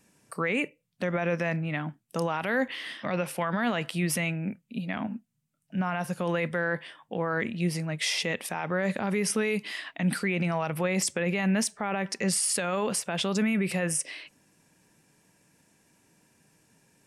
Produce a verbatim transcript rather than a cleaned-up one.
great. They're better than, you know, the latter or the former, like using, you know, non-ethical labor or using like shit fabric, obviously, and creating a lot of waste. But again, this product is so special to me because